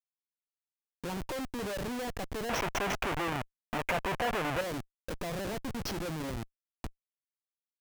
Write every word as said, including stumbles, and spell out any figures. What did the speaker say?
Lankontu berriak atera zitzaizkigun, nekatuta geunden, eta horregatik itxi genuen.